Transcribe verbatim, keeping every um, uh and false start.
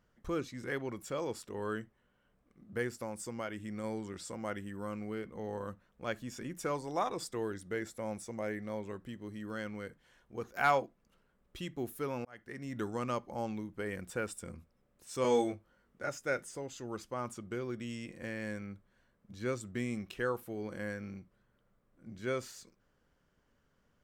push. He's able to tell a story based on somebody he knows or somebody he run with, or like he said, he tells a lot of stories based on somebody he knows or people he ran with, without people feeling like they need to run up on Lupe and test him. So that's that social responsibility and just being careful and just